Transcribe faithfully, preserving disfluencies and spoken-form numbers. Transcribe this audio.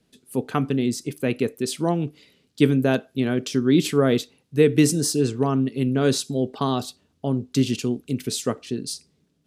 for companies if they get this wrong, given that, you know, to reiterate, their businesses run in no small part on digital infrastructures.